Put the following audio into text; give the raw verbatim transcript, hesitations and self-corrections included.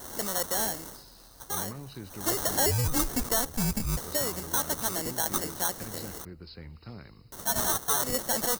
Exactly the same time.